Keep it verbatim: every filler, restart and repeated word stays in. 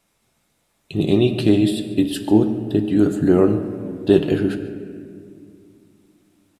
In any case, it's good that you have learned that exercise.